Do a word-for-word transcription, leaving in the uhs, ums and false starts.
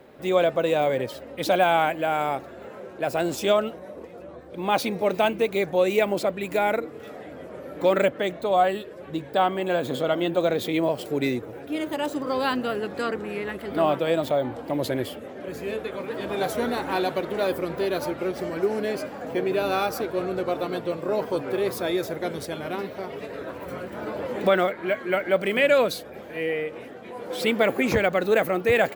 Digo la pérdida de haberes. Esa es la, la, la sanción más importante que podíamos aplicar con respecto al dictamen, al asesoramiento que recibimos jurídico. ¿Quién estará subrogando al doctor Miguel Ángel Tomás? No, todavía no sabemos, estamos en eso. Presidente, en relación a la apertura de fronteras el próximo lunes, ¿qué mirada hace con un departamento en rojo, tres ahí acercándose al naranja? Bueno, lo, lo, lo primero es, eh, sin perjuicio de la apertura de fronteras,